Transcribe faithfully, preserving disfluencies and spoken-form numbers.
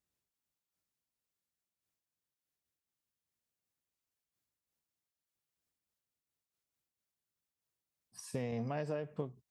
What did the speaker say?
Sim, mas aí, pô,